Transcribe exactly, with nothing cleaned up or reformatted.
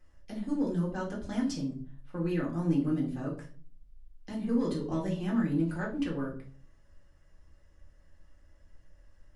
And who will know about the planting, for we are only women folk? And who will do all the hammering and carpenter work?